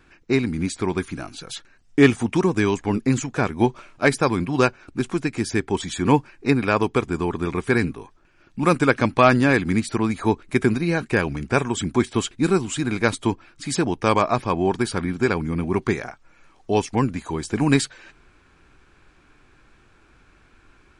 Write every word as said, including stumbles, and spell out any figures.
el ministro de Finanzas. El futuro de Osborne en su cargo ha estado en duda después de que se posicionó en el lado perdedor del referendo. Durante la campaña, el ministro dijo que tendría que aumentar los impuestos y reducir el gasto si se votaba a favor de salir de la Unión Europea. Osborne dijo este lunes